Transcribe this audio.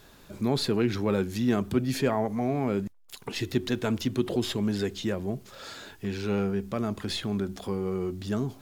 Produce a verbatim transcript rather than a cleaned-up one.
Maintenant, c'est vrai que je vois la vie un peu différemment. J'étais peut-être un petit peu trop sur mes acquis avant et je n'avais pas l'impression d'être bien.